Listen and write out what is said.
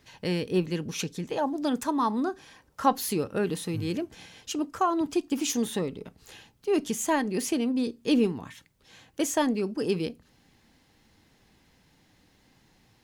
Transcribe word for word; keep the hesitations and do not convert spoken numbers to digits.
e, evleri bu şekilde. Yani bunların tamamını kapsıyor, öyle söyleyelim. Şimdi kanun teklifi şunu söylüyor. Diyor ki sen diyor senin bir evin var ve sen diyor bu evi